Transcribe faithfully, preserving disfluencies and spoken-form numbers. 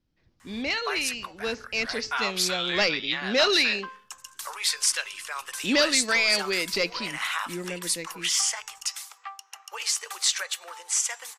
Millie was interesting oh, young lady. Yeah, Millie. A recent study found that the Millie ran with J. Keith. You remember J. Keith? Second. Waist that would stretch more than seven